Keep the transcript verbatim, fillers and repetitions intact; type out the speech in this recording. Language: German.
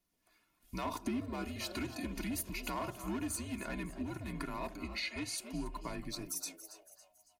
Nachdem Marie Stritt in Dresden starb, wurde sie in einem Urnengrab in Schäßburg beigesetzt.